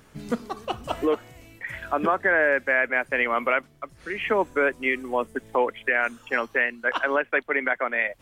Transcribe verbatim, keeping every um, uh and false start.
Look, I'm not going to badmouth anyone, but I'm, I'm pretty sure Bert Newton wants to torch down Channel ten unless they put him back on air.